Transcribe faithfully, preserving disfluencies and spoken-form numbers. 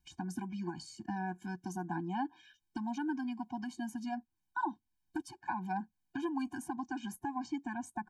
czy tam zrobiłeś w to zadanie, to możemy do niego podejść na zasadzie, o, to ciekawe, że mój sabotażysta właśnie teraz tak